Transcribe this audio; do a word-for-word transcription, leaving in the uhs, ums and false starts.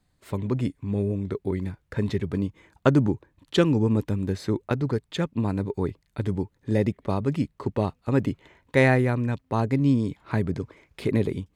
ꯐꯪꯕꯒꯤ ꯃꯑꯣꯡꯗ ꯑꯣꯏꯅ ꯈꯟꯖꯔꯨꯕꯅꯤ ꯑꯗꯨꯕꯨ ꯆꯪꯉꯨꯕ ꯃꯇꯝꯗꯁꯨ ꯑꯗꯨꯒ ꯆꯞ ꯃꯥꯟꯅꯕ ꯑꯣꯏ ꯑꯗꯨꯕꯨ ꯂꯥꯏꯔꯤꯛ ꯄꯥꯕꯒꯤ ꯈꯨꯄꯥ ꯑꯃꯗꯤ ꯀꯌꯥ ꯌꯥꯝꯅ ꯄꯥꯒꯅꯤ ꯍꯥꯏꯕꯗꯨ ꯈꯦꯠꯅꯔꯛꯏ꯫